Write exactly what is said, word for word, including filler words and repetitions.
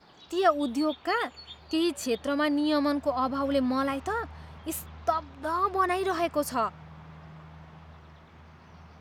वित्तीय उद्योगका केही क्षेत्रमा नियमनको अभावले मलाई त स्तब्ध बनाइरहेको छ।